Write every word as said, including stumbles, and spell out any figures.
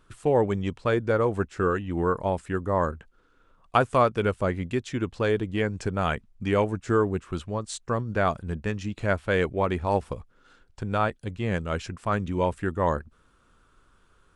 Before, when you played that overture, you were off your guard. I thought that if I could get you to play it again tonight, the overture which was once strummed out in a dingy cafe at Wadi Halfa, tonight again I should find you off your guard.